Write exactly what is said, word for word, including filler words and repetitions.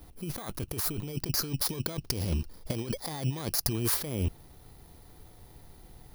He thought that this would make the troops look up to him and would add much to his fame.